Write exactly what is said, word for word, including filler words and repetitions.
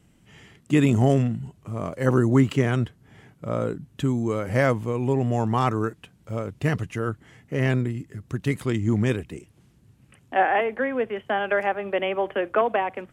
getting home uh, every weekend uh, to uh, have a little more moderate uh, temperature and particularly humidity. I agree with you, Senator. Having been able to go back and